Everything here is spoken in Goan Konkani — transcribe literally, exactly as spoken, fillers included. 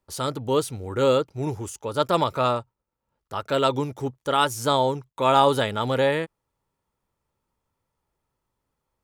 अकस्मात बस मोडत म्हूण हुसको जाता म्हाका. ताका लागून खूब त्रास जावन कळाव जायना मरे?